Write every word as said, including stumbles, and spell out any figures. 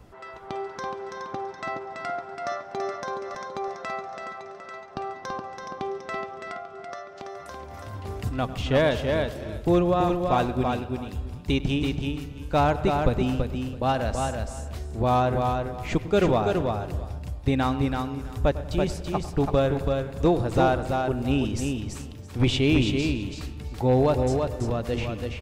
नक्षत्र पूर्वा फाल्गुनी, तिथि कार्तिक पदी बारस, वार शुक्रवार, दिनांक पच्चीस अक्टूबर दो हजार उन्नीस, विशेष गोवत द्वादशी।